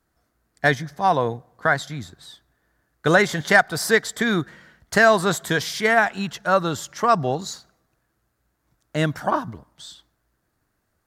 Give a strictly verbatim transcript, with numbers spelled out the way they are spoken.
as you follow Christ Jesus. Galatians chapter six, two tells us to share each other's troubles and problems.